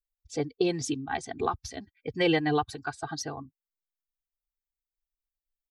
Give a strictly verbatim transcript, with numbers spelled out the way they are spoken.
sen ensimmäisen lapsen. Et neljännen lapsen kanssahan se on